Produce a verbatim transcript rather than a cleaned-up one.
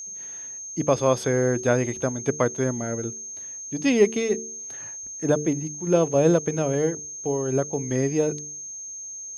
y pasó a ser ya directamente parte de Marvel. Yo te diría que la película vale la pena ver por la comedia